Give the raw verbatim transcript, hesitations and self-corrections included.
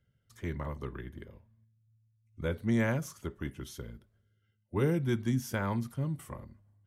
came out of the radio. "Let me ask," the preacher said, "where did these sounds come from?"